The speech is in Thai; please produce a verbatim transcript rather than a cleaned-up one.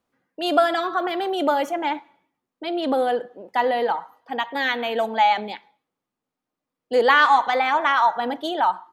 มีเบอร์น้องเขาไหมไม่มีเบอร์ใช่ไหมไม่มีเบอร์กันเลยเหรอพนักงานในโรงแรมเนี่ยหรือลาออกไปแล้วลาออกไปเมื่อกี้เหรอ